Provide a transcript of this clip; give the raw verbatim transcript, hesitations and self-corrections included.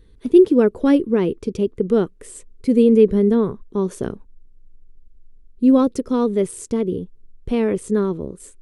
I think you are quite right to take the books to the Indépendant also. You ought to call this study Paris novels.